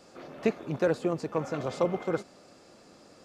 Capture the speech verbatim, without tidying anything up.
tych interesujących koncern zasobu, które